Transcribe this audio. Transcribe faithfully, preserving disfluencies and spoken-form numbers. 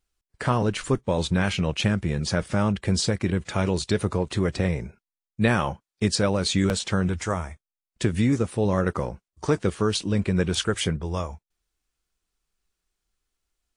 College football's national champions have found consecutive titles difficult to attain. Now, it's L S U's turn to try. To view the full article, click the first link in the description below.